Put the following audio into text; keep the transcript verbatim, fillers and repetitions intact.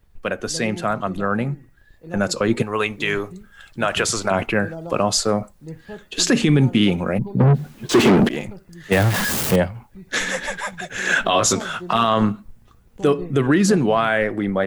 but at the same time, I'm learning, and that's all you can really do, not just as an actor, but also just a human being, right? Just a human being. Yeah, yeah. Awesome. Um, the the reason why we might